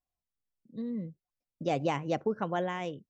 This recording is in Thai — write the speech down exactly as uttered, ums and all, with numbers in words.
อืมอย่าอย่าอย่าพูดคำว่าไล่